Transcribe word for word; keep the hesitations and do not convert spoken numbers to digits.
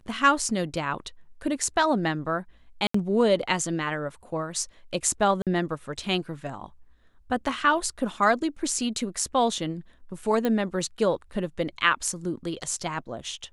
The House, no doubt, could expel a member, and would, as a matter of course, expel the member for Tankerville. But the House could hardly proceed to expulsion before the member's guilt could have been absolutely established.